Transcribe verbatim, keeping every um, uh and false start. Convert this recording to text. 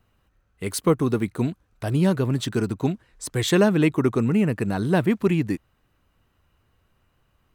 Expert உதவிக்கும் தனியா கவனிச்சுக்கிறதுக்கும் ஸ்பெஷலா விலை கொடுக்கணும்னு எனக்கு நல்லாவே புரியுது.